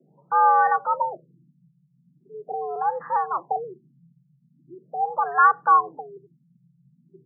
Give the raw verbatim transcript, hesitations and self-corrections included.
เออแล้วก็แบบดนตรีเล่นเพลงแบบเป็นเต้นบนรอบกองไฟ